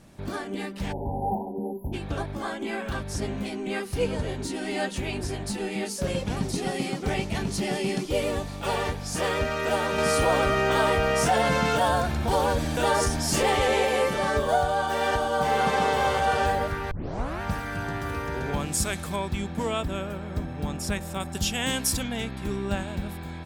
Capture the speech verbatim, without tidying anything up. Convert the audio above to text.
Upon your cattle, upon your oxen, in your field, into your dreams, into your sleep, until you break, until you yield. I send the sword, I send the horn, thus save the Lord. Once I called you brother, once I thought the chance to make you laugh